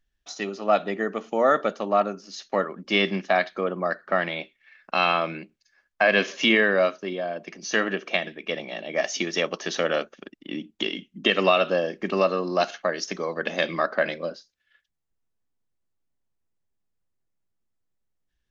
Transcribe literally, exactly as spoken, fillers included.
It was a lot bigger before, but a lot of the support did in fact go to Mark Carney. Um, out of fear of the uh, the conservative candidate getting in, I guess he was able to sort of get a lot of the get a lot of the left parties to go over to him. Mark Carney was.